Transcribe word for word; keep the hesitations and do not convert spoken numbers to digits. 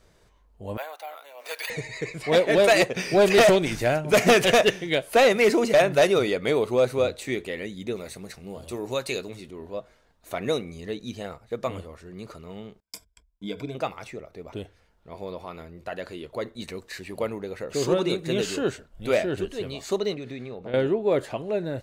我没有，当然没有。对对，我也我也我也没收你钱。对对，这个咱也没收钱，咱就也没有说说去给人一定的什么承诺，就是说这个东西就是说，反正你这一天啊，这半个小时，你可能也不一定干嘛去了，对吧？对。然后的话呢，你大家可以关一直持续关注这个事儿，说不定真的就试试，对，就对你说不定就对你有帮助。呃，如果成了呢，